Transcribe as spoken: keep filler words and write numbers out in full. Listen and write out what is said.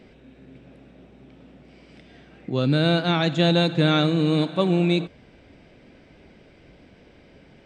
وما أعجلك عن قومك